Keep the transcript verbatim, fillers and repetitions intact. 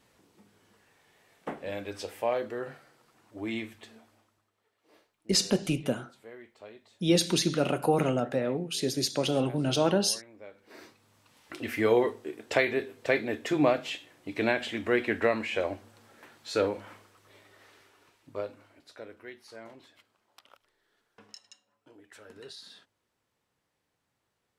And it's a fiber weaved. És petita i és possible recórrer-la a peu si es disposa d'algunes hores. If you tighten it too much, you can actually break your drum shell. So, but it's got a great sound. Let me try this.